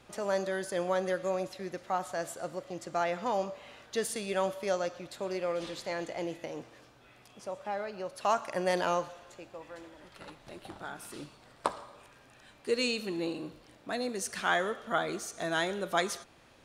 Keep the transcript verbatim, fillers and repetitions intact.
to lenders and when they're going through the process of looking to buy a home, just so you don't feel like you totally don't understand anything. So Kyra, you'll talk and then I'll take over in a minute. Okay, thank you, Pasi. Good evening. My name is Kyra Price and I am the Vice